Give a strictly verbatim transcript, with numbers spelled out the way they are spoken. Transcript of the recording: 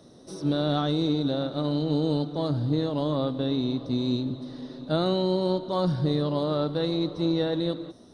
إسماعيل أن طهر بيتي أن طهر بيتي